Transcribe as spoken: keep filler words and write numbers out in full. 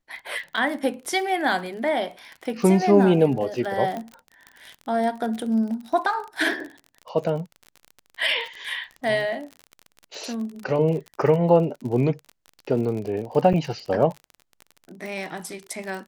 아니 백치미는 아닌데 백치미는 푼수미는 아닌데 뭐지, 그럼? 네. 아 약간 좀 허당? 허당? 어, 네. 좀 그런, 그런 건 못 느꼈는데, 허당이셨어요? 네 아직 제가